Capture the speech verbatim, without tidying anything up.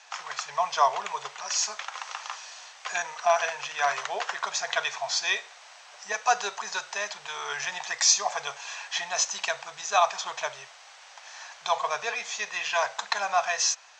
c'est Manjaro le mot de passe, M A N J A R O, et comme c'est un clavier français, il n'y a pas de prise de tête ou de génuflexion, enfin de gymnastique un peu bizarre à faire sur le clavier. Donc on va vérifier déjà que Calamares